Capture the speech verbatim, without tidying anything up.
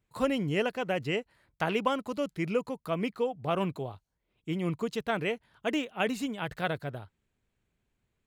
ᱠᱷᱚᱱᱤᱧ ᱧᱮᱞ ᱟᱠᱟᱫᱟ ᱡᱮ ᱛᱟᱞᱤᱵᱟᱱ ᱠᱚᱫᱚ ᱛᱤᱨᱞᱟᱹ ᱠᱚ ᱠᱟᱹᱢᱤ ᱠᱚ ᱵᱟᱨᱚᱱ ᱠᱚᱣᱟ ᱾ ᱤᱧ ᱩᱱᱠᱩ ᱪᱮᱛᱟᱱ ᱨᱮ ᱟᱹᱰᱤ ᱟᱹᱲᱤᱥᱤᱧ ᱟᱴᱠᱟᱨ ᱟᱠᱟᱫᱟ ᱾